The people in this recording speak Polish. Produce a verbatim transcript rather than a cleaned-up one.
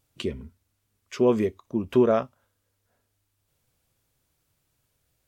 Człowiek, kultura